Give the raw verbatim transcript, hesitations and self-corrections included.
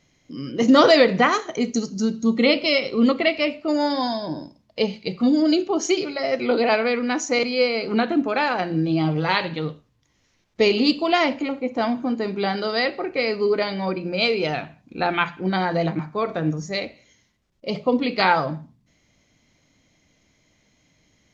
No, de verdad, eh, ¿tú, tú, tú crees que, uno cree que es como, es, es como un imposible lograr ver una serie, una temporada, ni hablar yo. Películas es que los que estamos contemplando ver porque duran hora y media, la más, una de las más cortas, entonces es complicado.